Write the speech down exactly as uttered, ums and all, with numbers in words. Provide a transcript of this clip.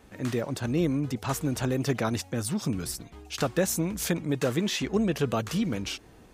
in der Unternehmen die passenden Talente gar nicht mehr suchen müssen. Stattdessen finden mit Da Vinci unmittelbar die Menschen,